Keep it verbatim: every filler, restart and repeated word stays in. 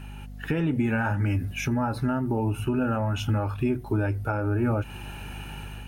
خیلی بی‌رحمین. شما اصلا با اصول روانشناختی کودک‌پروری آشنا